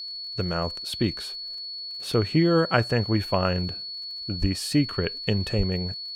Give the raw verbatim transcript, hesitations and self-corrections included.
the mouth speaks. So here I think we find the secret in taming